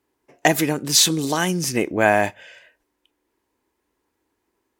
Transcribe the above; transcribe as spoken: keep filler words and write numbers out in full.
every now there's some lines in it where